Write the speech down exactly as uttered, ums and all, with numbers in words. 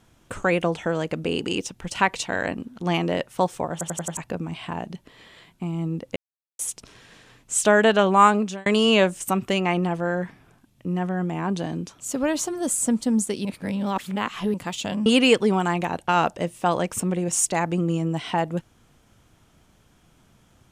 cradled her like a baby to protect her and landed full force on the back of my head. And it just started a long journey of something I never never imagined. So what are some of the symptoms that you experienced from that concussion? Immediately when I got up, it felt like somebody was stabbing me in the head with